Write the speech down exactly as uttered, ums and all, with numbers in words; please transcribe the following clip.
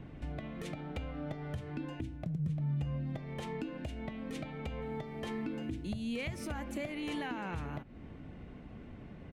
Yesu aterila.